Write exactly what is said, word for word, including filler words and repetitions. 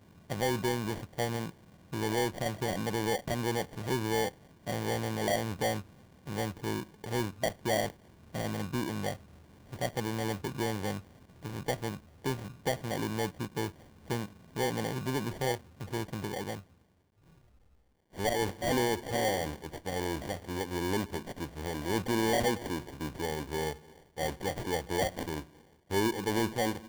a very dangerous opponent. He's a world champion at middleweight, ending it to his weight and running the Lions Den and then to his backyard, and I'm going to beat him there. So that's at an Olympic Games, and this is definitely, this is definitely made people think, wait a minute, he did it before, until he can do it again. So that was Emil Khan explaining exactly what the Olympics did for him. We're delighted to be joined here by Joshua Buatsi, who at the weekend